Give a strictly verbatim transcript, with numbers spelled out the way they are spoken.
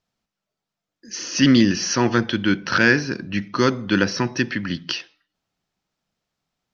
six mille cent vingt-deux treize du code de la santé publique.